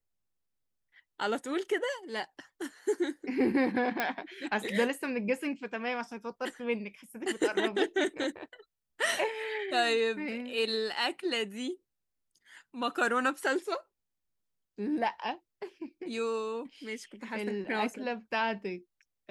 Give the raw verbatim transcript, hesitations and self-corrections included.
على طول كده لا. اصل ده لسه من الجيسنج، فتمام عشان اتوترت منك، حسيتك بتقربي. طيب الأكلة دي مكرونة بصلصة؟ لا. يو مش كنت حاسة إنك واصلة. الأكلة بتاعتك